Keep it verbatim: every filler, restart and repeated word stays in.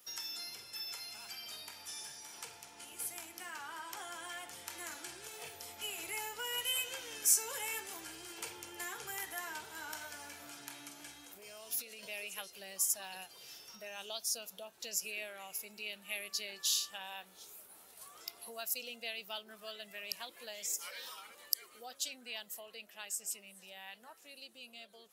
We're all feeling very helpless. Uh, there are lots of doctors here of Indian heritage um, who are feeling very vulnerable and very helpless, watching the unfolding crisis in India and not really being able